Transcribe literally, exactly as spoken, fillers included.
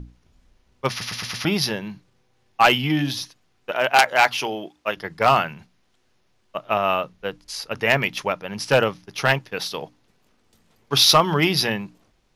But for some reason, I used a, actual like a gun uh, that's a damage weapon instead of the tranq pistol. For some reason,